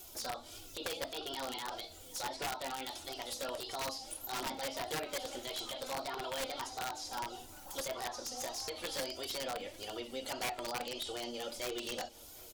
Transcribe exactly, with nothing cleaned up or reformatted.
So he takes the thinking element out of it. So I just go out there and I don't even have to think, I just throw what he calls. Um, and like I said, I threw every pitch with conviction, kept the ball down and away, hit my spots, um, was able to have some success. It's resilient, we've seen it all year. You know, we've, we've come back from a lot of games to win. You know, today we gave up